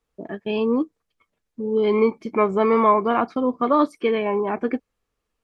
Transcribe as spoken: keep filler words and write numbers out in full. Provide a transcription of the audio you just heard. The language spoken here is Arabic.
اغاني، وان انت تنظمي موضوع الاطفال وخلاص كده يعني اعتقد.